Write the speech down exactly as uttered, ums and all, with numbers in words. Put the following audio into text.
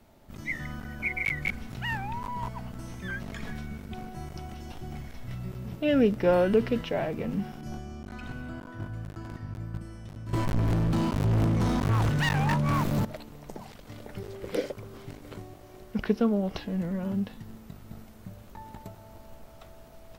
Here we go, look at Dragon. Look at them all turn around.